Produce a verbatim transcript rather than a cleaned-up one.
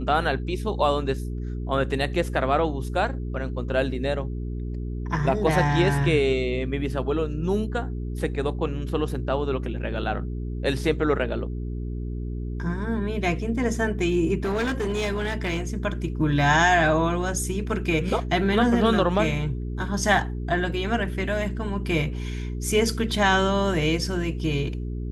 daban al piso o a donde, a donde tenía que escarbar o buscar para encontrar el dinero. ¡Hala! La cosa aquí es que mi bisabuelo nunca se quedó con un solo centavo de lo que le regalaron. Él siempre lo regaló. Ah, mira, qué interesante. ¿Y, y tu abuelo tenía alguna creencia en particular o algo así? Porque No, al una menos de persona lo normal. que, ajá, o sea, a lo que yo me refiero es como que sí he escuchado de eso de que